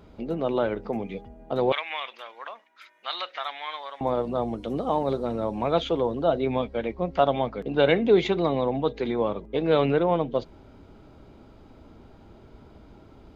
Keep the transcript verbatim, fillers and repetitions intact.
வந்து நல்லா எடுக்க முடியும். அந்த உரமா இருந்தா கூட நல்ல தரமான உரமா இருந்தா மட்டும்தான் அவங்களுக்கு அந்த மகசூலை வந்து அதிகமா கிடைக்கும், தரமா கிடைக்கும். இந்த ரெண்டு விஷயத்துல நாங்க ரொம்ப தெளிவா இருக்கோம். எங்க நிறுவனம்